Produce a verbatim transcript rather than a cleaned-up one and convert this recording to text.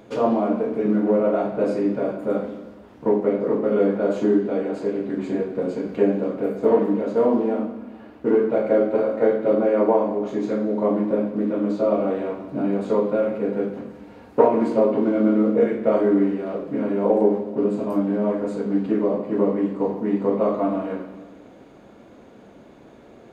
Sama, että me voidaan lähteä siitä, että rupeaa rupe löytää syytä ja selityksiä sen kentältä, että se on mikä se on ja yrittää käyttää, käyttää meidän vahvuuksia sen mukaan, mitä, mitä me saadaan ja, ja, ja se on tärkeää, että valmistautuminen on mennyt erittäin hyvin ja, ja, ja ollut, kuten sanoin, niin aikaisemmin kiva, kiva viikko, viikko takana. Ja